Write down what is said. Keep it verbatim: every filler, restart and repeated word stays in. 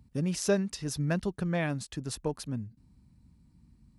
Then he sent his mental commands to the spokesman.